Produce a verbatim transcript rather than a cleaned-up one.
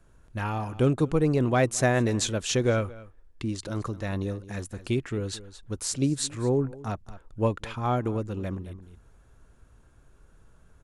"Now, don't go putting in white sand instead of sugar," teased Uncle Daniel as the caterers, with sleeves rolled up, worked hard over the lemonade.